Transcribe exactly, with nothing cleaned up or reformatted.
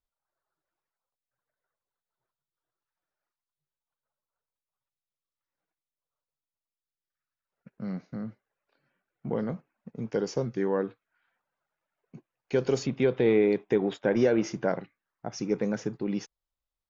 Ujú. Bueno, interesante igual. ¿Qué otro sitio te, te gustaría visitar? Así que tengas en tu lista.